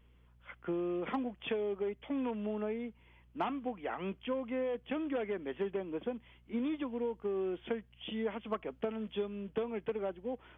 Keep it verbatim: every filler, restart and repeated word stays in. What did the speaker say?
그 한국 측의 통로문의 남북 양쪽에 정교하게 매설된 것은 인위적으로 그 설치할 수밖에 없다는 점 등을 들어가지고